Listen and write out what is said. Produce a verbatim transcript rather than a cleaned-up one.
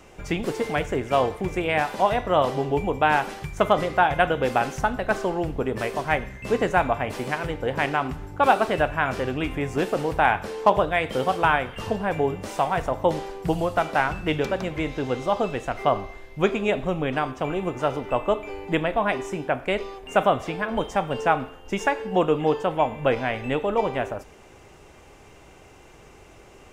chính của chiếc máy sưởi dầu Fuji Air O F R bốn bốn một ba. Sản phẩm hiện tại đang được bày bán sẵn tại các showroom của điểm máy Quang Hạnh với thời gian bảo hành chính hãng lên tới hai năm. Các bạn có thể đặt hàng tại đường link phía dưới phần mô tả hoặc gọi ngay tới hotline không hai bốn sáu hai sáu không bốn bốn tám tám để được các nhân viên tư vấn rõ hơn về sản phẩm. Với kinh nghiệm hơn mười năm trong lĩnh vực gia dụng cao cấp, điểm máy Quang Hạnh xin cam kết sản phẩm chính hãng một trăm phần trăm, chính sách một đổi một trong vòng bảy ngày nếu có lỗi của nhà sản xuất.